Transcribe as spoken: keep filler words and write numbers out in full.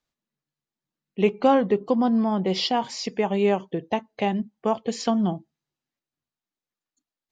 L'école de commandement des chars supérieurs de Tachkent porte son nom.